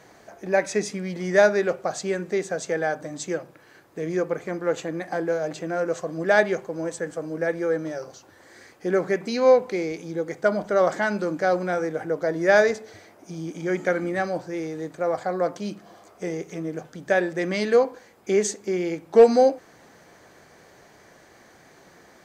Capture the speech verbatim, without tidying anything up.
la accesibilidad de los pacientes hacia la atención, debido, por ejemplo, al llenado de los formularios, como es el formulario M A dos. El objetivo que, y lo que estamos trabajando en cada una de las localidades, y, y hoy terminamos de, de trabajarlo aquí eh, en el Hospital de Melo, es eh, cómo